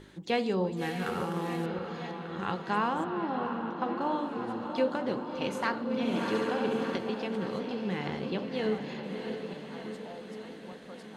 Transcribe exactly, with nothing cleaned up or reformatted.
Cho dù mà họ họ có không có chưa có được thẻ xanh hay là chưa có được quốc tịch đi chăng nữa, nhưng mà giống như